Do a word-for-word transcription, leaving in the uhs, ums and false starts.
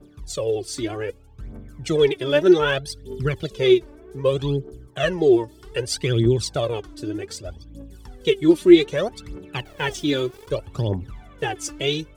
Sol C R M. Join eleven Labs, replicate, modal, and more, and scale your startup to the next level. Get your free account at atio dot com. That's A